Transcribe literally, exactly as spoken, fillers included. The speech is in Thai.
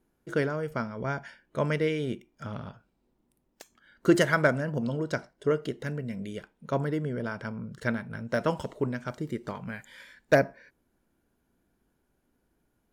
ที่เคยเล่าให้ฟังว่าก็ไม่ได้อ่าคือจะทำแบบนั้นผมต้องรู้จักธุรกิจท่านเป็นอย่างดีอ่ะก็ไม่ได้มีเวลาทำขนาดนั้นแต่ต้องขอบคุณนะครับที่ติดต่อมาแต่